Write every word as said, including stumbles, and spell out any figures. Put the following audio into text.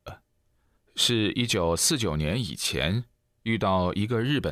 是一九四九年以前遇到一个日本